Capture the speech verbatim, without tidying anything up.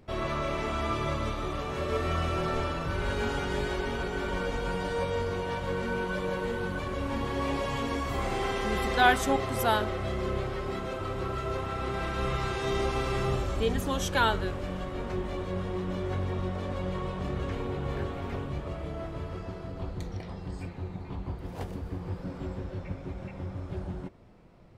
Müzikler çok güzel. Deniz hoş geldin.